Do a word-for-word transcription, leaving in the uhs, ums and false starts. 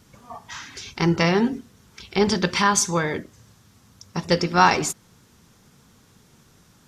And then enter the password of the device.